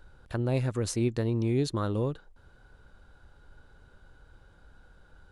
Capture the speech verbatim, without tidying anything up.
Can they have received any news, my lord?